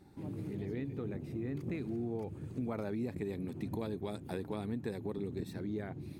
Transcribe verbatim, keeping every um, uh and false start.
El evento, el accidente, hubo un guardavidas que diagnosticó adecuad, adecuadamente de acuerdo a lo que se había